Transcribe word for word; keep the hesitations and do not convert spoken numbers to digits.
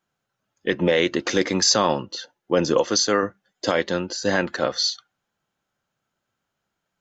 It made a clicking sound when the officer tightened the handcuffs.